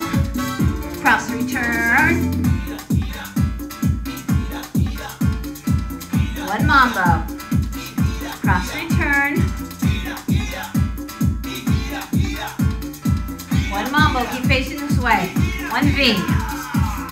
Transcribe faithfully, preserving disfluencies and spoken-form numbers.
cross return, one mambo, cross return, one mambo, keep facing this way, one V.